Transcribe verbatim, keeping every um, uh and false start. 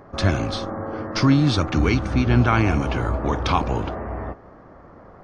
Tense. Trees up to eight feet in diameter were toppled.